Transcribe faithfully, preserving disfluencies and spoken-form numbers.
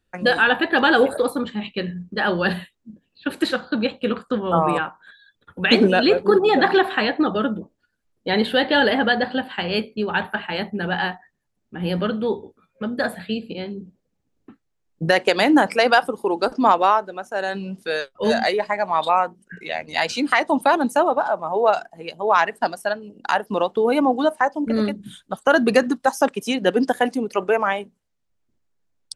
ده يعني. على فكرة بقى لو اخته اصلا مش هيحكي لها ده اول. شفت شخص بيحكي لاخته اه. مواضيع؟ وبعدين لا ليه تكون هي داخلة في حياتنا برضو؟ يعني شوية كده الاقيها بقى داخلة في حياتي وعارفة حياتنا بقى. ما هي برضو مبدأ سخيف يعني. ده كمان هتلاقي بقى في الخروجات مع بعض مثلا، في اوه. اي حاجه مع بعض، يعني عايشين حياتهم فعلا سوا بقى. ما هو هي هو عارفها مثلا، عارف مراته وهي موجوده في حياتهم كده كده. امم. نفترض بجد بتحصل كتير، ده بنت خالتي متربيه معايا.